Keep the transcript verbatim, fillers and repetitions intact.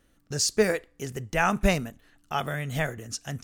The Spirit is the down payment of our inheritance until